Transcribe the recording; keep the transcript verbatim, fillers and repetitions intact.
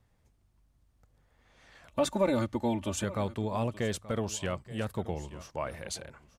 Laskuvarjohyppykoulutus jakautuu alkeis-, perus- ja jatkokoulutusvaiheeseen.